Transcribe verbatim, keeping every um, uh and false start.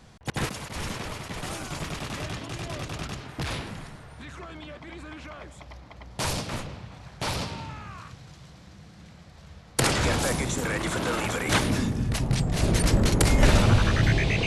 Прикрой меня, перезаряжаюсь! Care package ready for delivery.